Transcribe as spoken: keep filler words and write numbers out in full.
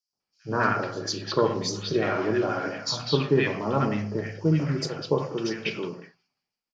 Nata per gli scopi industriali dell'area, assolveva malamente quelli di trasporto viaggiatori.